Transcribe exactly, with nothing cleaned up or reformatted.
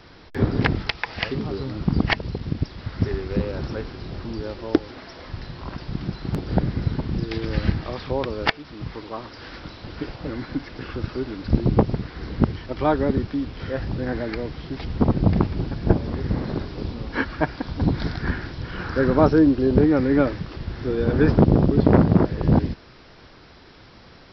Altså, det vil være tres kuge her for. Det er også hårdt at være fotograf. Når man skal forfølge en skid. Jeg plejer at gøre det i bil. Ja, den her gang jeg var på cykel. Jeg kan bare se en glide længere og længere. Så jeg vidste,